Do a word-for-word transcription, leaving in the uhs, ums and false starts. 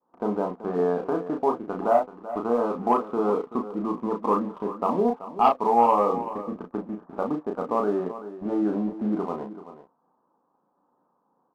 тенденции советской эпохи, когда уже больше шутки идут не про личность саму, а про какие-то политические события, которые ею инициированы.